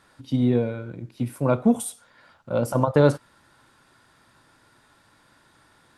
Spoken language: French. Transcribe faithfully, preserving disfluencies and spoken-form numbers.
qui, euh, qui font la course, euh, ça m'intéresse.